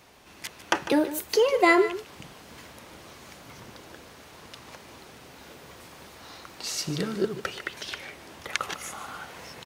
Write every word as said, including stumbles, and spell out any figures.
Don't scare them. See those little baby deer? They're called sloths.